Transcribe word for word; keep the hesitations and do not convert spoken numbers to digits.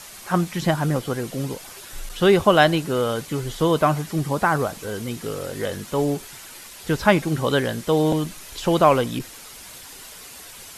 他们之前还没有做这个工作，所以后来那个就是所有当时众筹大软的那个人都，就参与众筹的人都收到了一